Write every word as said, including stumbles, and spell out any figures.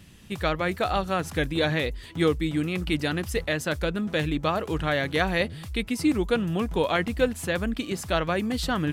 की कार्रवाई का आगाज कर दिया है। यूरोपीय यूनियन की जानिब से ऐसा कदम पहली बार उठाया गया है कि किसी रुकन मुल्क को आर्टिकल सेवन की इस कार्रवाई में शामिल